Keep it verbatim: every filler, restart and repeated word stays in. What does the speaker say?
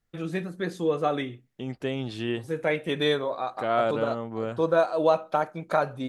duzentas pessoas ali. Entendi. Você tá entendendo a, a- a toda, Caramba. toda o ataque em cadeia